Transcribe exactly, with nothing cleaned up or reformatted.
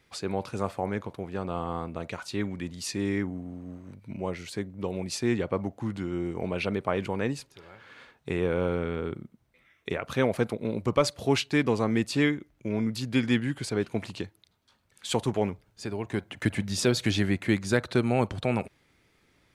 forcément très informé quand on vient d'un, d'un quartier ou des lycées. Où... Moi, je sais que dans mon lycée, il n'y a pas beaucoup de... On ne m'a jamais parlé de journalisme. C'est vrai. Et, euh... Et après, en fait, on ne peut pas se projeter dans un métier où on nous dit dès le début que ça va être compliqué. Surtout pour nous. C'est drôle que, que tu te dis ça parce que j'ai vécu exactement... Et pourtant, non.